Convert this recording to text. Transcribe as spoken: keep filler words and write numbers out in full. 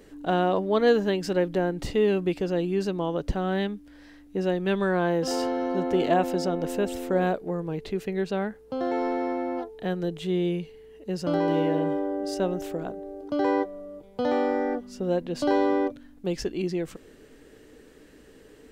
Uh, one of the things that I've done too, because I use them all the time, is I memorized that the F is on the fifth fret where my two fingers are, and the G is on the uh, seventh fret. So that just makes it easier for